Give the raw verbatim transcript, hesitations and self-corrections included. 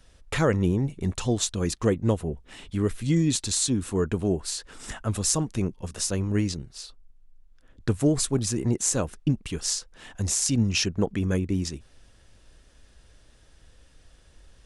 Karenin, in Tolstoy's great novel, you refuse to sue for a divorce, and for something of the same reasons. Divorce was in itself impious, and sin should not be made easy.